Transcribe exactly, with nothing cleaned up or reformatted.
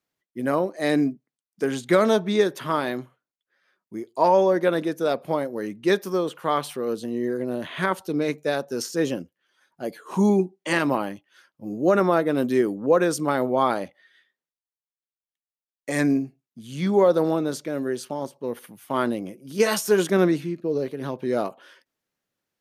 you know, and there's gonna be a time we all are gonna get to that point where you get to those crossroads and you're gonna have to make that decision. Like, who am I? What am I gonna do? What is my why? And you are the one that's gonna be responsible for finding it. Yes, there's gonna be people that can help you out.